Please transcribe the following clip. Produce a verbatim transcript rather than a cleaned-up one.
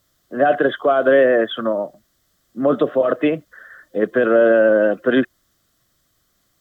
le altre squadre sono molto forti e per, per il